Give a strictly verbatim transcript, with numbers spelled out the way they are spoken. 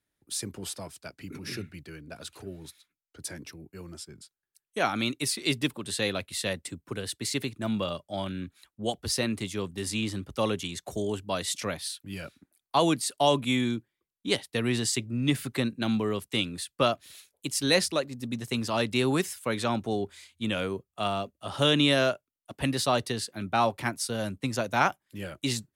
simple stuff that people should be doing that has caused potential illnesses? Yeah, I mean, it's it's difficult to say, like you said, to put a specific number on what percentage of disease and pathology is caused by stress. Yeah. I would argue, yes, there is a significant number of things, but it's less likely to be the things I deal with. For example, you know, uh, a hernia, appendicitis, and bowel cancer and things like that yeah. is